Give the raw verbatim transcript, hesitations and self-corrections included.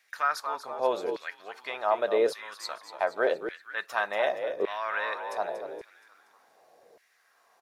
Classical composers like Wolfgang Amadeus Mozart have written Le Tonnerre et l'Oreille.